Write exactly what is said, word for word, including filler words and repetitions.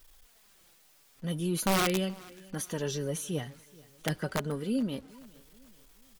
Надеюсь, не рояль? Насторожилась я, так как одно время